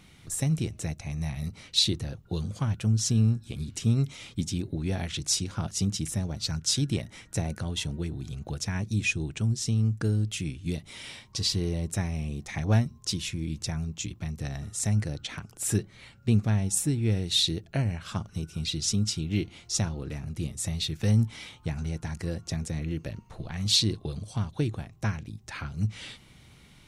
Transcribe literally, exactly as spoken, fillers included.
三点在台南市的文化中心演艺厅，以及五月二十七号星期三晚上七点在高雄卫武营国家艺术中心歌剧院。这是在台湾继续将举办的三个场次。另外四月十二号那天是星期日下午两点三十分，杨烈大哥将在日本浦安市文化会馆大礼堂